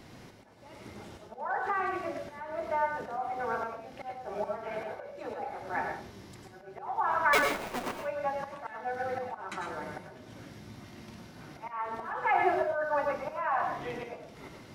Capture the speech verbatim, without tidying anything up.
The more time you can spend with them, developing a relationship, the more they will feel like a friend. So if you don't want to harm them, wait, that's a friend. They really don't want to harm them. And sometimes if we're working with a dad,